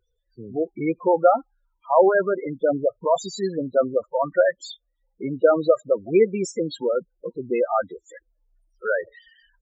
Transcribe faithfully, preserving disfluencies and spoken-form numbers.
वो एक होगा. However, in terms of processes, in terms of contracts, in terms of the way these things work, okay, they are different, right?